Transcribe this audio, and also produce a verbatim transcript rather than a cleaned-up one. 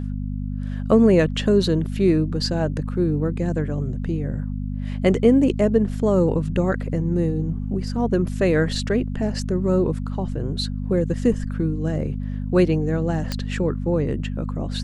Only a chosen few beside the crew were gathered on the pier, and in the ebb and flow of dark and moon we saw them fare straight past the row of coffins where the fifth crew lay, waiting their last short voyage across